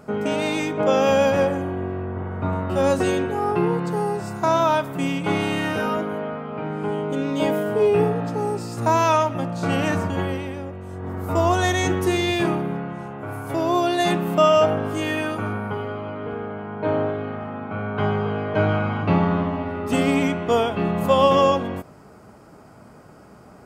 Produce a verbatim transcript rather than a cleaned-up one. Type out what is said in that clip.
deeper, 'cause you know just how I feel, and you feel just how much it's real. I'm falling into you, I'm falling for you. Deeper, falling.